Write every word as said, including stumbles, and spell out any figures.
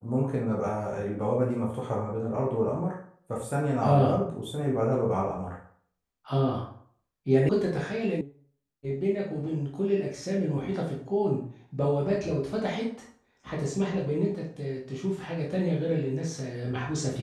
ممكن ابقى البوابة دي مفتوحة ما بين الارض والقمر، ففي ثانية انا على اه الارض والثانية اللي بعدها ببقى على القمر. اه يعني كنت تتخيل ان بينك وبين كل الاجسام المحيطه في الكون بوابات لو اتفتحت هتسمح لك بان انت ت- تشوف حاجه تانية غير اللي الناس محبوسه